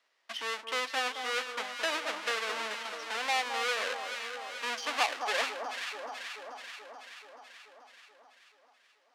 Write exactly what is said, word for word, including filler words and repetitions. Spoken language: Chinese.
就就像是很笨很笨的物体，从来没有运气好过。